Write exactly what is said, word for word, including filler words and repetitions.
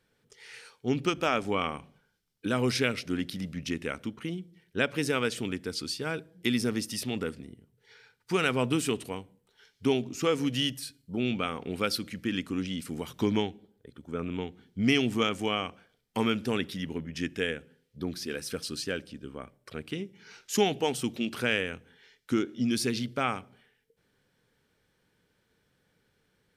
On ne peut pas avoir la recherche de l'équilibre budgétaire à tout prix, la préservation de l'État social et les investissements d'avenir. Vous pouvez en avoir deux sur trois. Donc, soit vous dites, bon, ben, on va s'occuper de l'écologie, il faut voir comment, avec le gouvernement, mais on veut avoir en même temps l'équilibre budgétaire, donc c'est la sphère sociale qui devra trinquer. Soit on pense au contraire qu'il ne s'agit pas